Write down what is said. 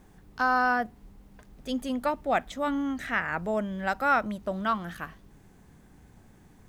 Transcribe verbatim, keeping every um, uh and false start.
เอ่อจริงๆก็ปวดช่วงขาบนแล้วก็มีตรงน่องอะค่ะ